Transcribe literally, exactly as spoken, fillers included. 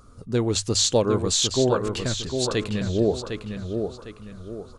There was the slaughter of a score of captives taken in war.